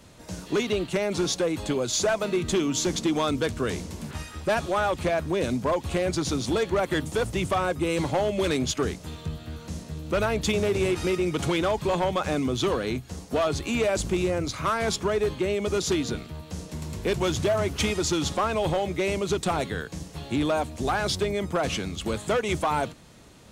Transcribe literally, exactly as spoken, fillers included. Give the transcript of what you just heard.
leading Kansas State to a seventy-two sixty-one victory. That Wildcat win broke Kansas's league record fifty-five game home winning streak. The nineteen eighty-eight meeting between Oklahoma and Missouri was E S P N's highest-rated game of the season. It was Derek Chivas' final home game as a Tiger. He left lasting impressions with thirty-five